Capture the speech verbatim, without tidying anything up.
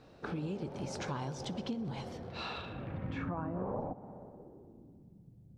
created these trials to begin with. Trials?